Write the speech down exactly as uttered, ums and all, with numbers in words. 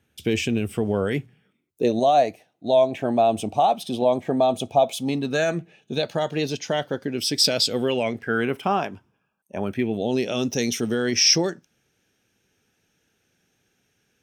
suspicion and for worry. They like long-term moms and pops because long-term moms and pops mean to them that that property has a track record of success over a long period of time. And when people only own things for very short